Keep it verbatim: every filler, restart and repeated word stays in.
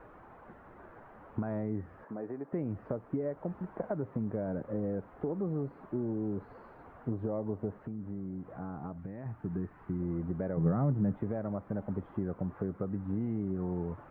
Mas, mas ele tem, só que é complicado, assim, cara. É, todos os, os, os jogos, assim, de a, aberto desse, de Battleground, né, tiveram uma cena competitiva, como foi o P U B G, o